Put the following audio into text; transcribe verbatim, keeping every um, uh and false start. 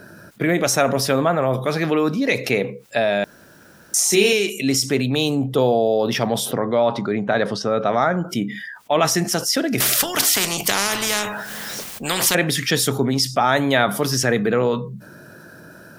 prima di passare alla prossima domanda, una cosa che volevo dire è che eh, se l'esperimento, diciamo, ostrogotico in Italia fosse andato avanti, ho la sensazione che forse in Italia non sarebbe successo come in Spagna, forse sarebbero